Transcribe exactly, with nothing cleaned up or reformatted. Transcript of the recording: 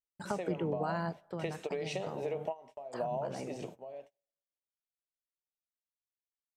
เข้าไปดูว่าตัวนักแสดงเขาทำอะไร